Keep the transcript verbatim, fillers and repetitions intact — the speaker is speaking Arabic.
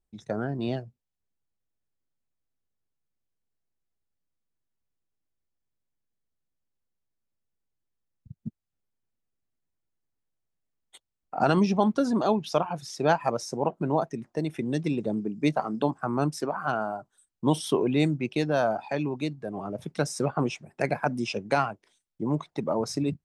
كمان يعني. انا مش بنتظم قوي بصراحه في السباحه، بس بروح من وقت للتاني في النادي اللي جنب البيت، عندهم حمام سباحه نص اولمبي كده حلو جدا. وعلى فكره السباحه مش محتاجه حد يشجعك، دي ممكن تبقى وسيله